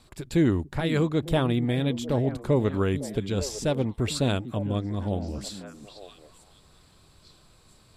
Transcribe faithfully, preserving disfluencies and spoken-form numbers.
Two, Cuyahoga County managed to hold COVID rates to just seven percent among the homeless.